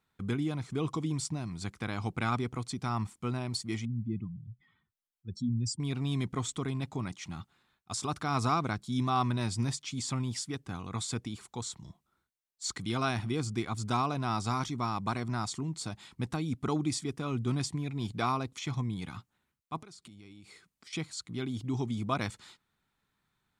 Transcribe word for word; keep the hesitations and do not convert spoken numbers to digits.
byl jen chvilkovým snem, ze kterého právě procitám v plném svěžím vědomí. Letím nesmírnými prostory nekonečna a sladká závratí má mne z nesčíslných světel rozsetých v kosmu. Skvělé hvězdy a vzdálená zářivá barevná slunce metají proudy světel do nesmírných dálek všeho míra. Paprsky jejich všech skvělých duhových barev